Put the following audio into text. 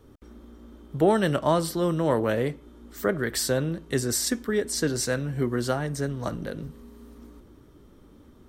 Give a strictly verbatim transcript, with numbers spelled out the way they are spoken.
Born in Oslo, Norway, Fredriksson is a Cypriot citizen who resides in London.